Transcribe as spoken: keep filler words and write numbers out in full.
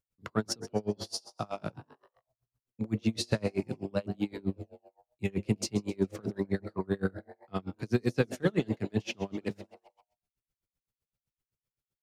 principles uh, would you say led you, you know, to continue furthering your career? Because um, it's a fairly unconventional. I mean, if